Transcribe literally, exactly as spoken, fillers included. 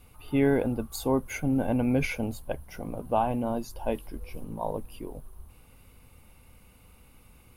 Here in the absorption and emission spectrum of ionized hydrogen molecule.